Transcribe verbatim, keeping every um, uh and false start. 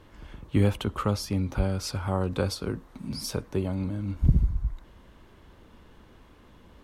"You have to cross the entire Sahara Desert," said the young man.